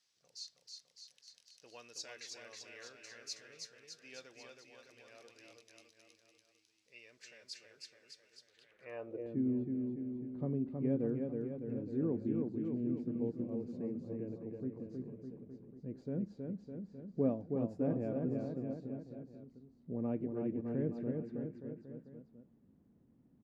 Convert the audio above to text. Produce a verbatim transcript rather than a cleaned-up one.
The one that's actually on the air transmitting, the other one coming out of the A M transmitter, and the two coming together in a zero beat, which means they're both on the same identical frequency. Makes sense? Well, once that happens, when I get ready to transmit,